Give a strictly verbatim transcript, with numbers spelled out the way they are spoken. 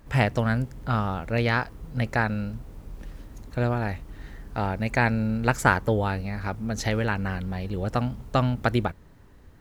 แผลตรงนั้นระยะในการเขาเรียกว่าอะไรในการรักษาตัวอย่างเงี้ยครับมันใช้เวลานานไหมหรือว่าต้องต้องปฏิบัติ